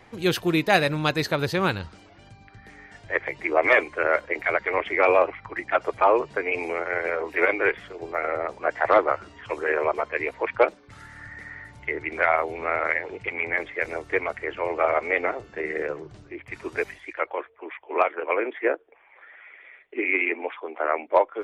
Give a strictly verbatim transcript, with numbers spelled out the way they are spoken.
i oscuritat en un mateix cap de setmana. Efectivament, eh, encara que no siga l'oscuritat total, tenim eh, el divendres una, una xerrada sobre la matèria fosca, que vindrà una eminència en el tema, que és Olga Mena, de l'Institut de Física Corpuscular de València, i ens contarà un poc